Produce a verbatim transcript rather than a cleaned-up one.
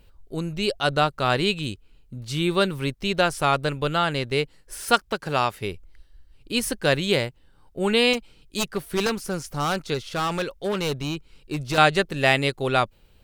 उं'दी अदाकारी गी जीवन वृत्ति दा साधन बनाने दे सख्त खलाफ हे, इस करियै उ'नें इक फिल्म संस्थान च शामल होने दी इजाज़त लैने कोला